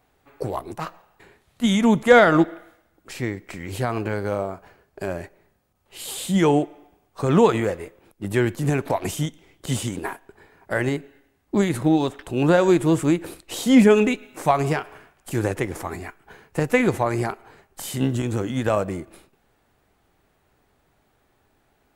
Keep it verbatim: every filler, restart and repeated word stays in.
广大。第一路、第二路是指向这个呃西欧和洛越的，也就是今天的广西及其以南。而呢，魏图统帅魏图属于牺牲的方向就在这个方向，在这个方向，秦军所遇到的